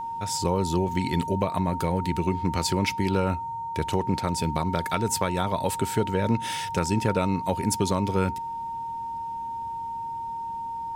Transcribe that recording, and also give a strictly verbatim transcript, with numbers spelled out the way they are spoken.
Das soll so wie in Oberammergau die berühmten Passionsspiele, der Totentanz in Bamberg, alle zwei Jahre aufgeführt werden. Da sind ja dann auch insbesondere